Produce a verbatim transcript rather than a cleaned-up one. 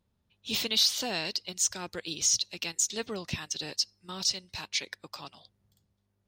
He finished third in Scarborough East against Liberal candidate Martin Patrick O'Connell.